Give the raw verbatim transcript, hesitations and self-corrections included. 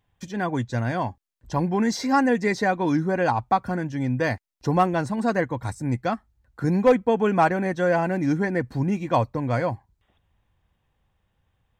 추진하고 있잖아요. 정부는 시한을 제시하고 의회를 압박하는 중인데 조만간 성사될 것 같습니까? 근거 입법을 마련해줘야 하는 의회 내 분위기가 어떤가요?